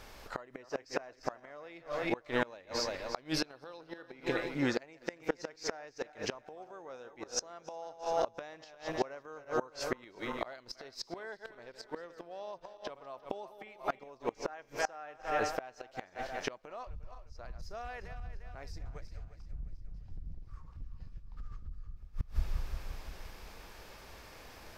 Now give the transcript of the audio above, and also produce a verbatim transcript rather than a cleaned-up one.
Cardio-based exercise primarily, working your legs. I'm using a hurdle here, but you can use anything for this exercise that you can jump over, whether it be a slam ball, a bench, whatever works for you. All right, I'm gonna stay square, keep my hips square with the wall, jumping off both feet. My goal is to go side to side as fast as I can. Jumping up, side to side, nice and quick.